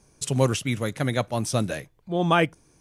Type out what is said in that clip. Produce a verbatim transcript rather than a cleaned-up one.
Motor Speedway coming up on Sunday. Well, Mike,